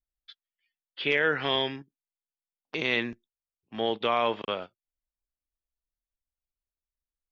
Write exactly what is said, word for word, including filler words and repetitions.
care home in Moldova.